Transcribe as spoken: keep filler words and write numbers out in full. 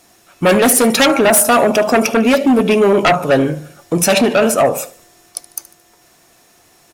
Man lässt den Tanklaster unter kontrollierten Bedingungen abbrennen und zeichnet alles auf.